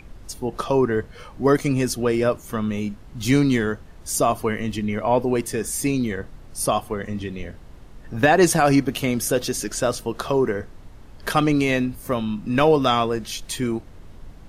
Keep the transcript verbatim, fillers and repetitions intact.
successful coder working his way up from a junior software engineer all the way to a senior software engineer. That is how he became such a successful coder, coming in from no knowledge to